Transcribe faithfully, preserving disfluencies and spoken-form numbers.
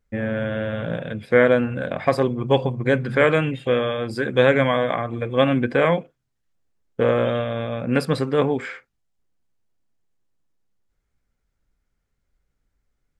آه، فعلا حصل بالموقف بجد فعلا، فالذئب هجم على على الغنم بتاعه، فالناس ما صدقوش.